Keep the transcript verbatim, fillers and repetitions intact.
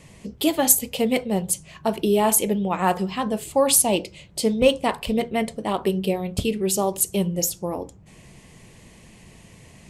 Give us the commitment of Iyas ibn Mu'adh, who had the foresight to make that commitment without being guaranteed results in this world.